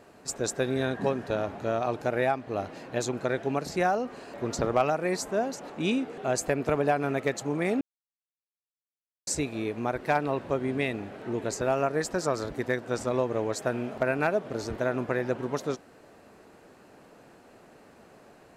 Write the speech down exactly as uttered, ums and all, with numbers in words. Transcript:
Tenint en compte que el carrer Ample és un carrer comercial, conservar les restes i estem treballant en aquests moments sigui marcant el paviment el que seran les restes. Els arquitectes de l'obra ho estan preparant ara, presentaran un parell de propostes.